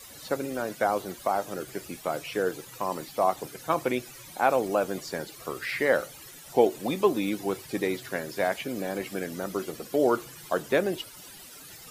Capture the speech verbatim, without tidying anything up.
seventy-nine thousand five hundred fifty-five shares of common stock of the company at eleven cents per share. Quote, we believe with today's transaction, management and members of the board are demonstrating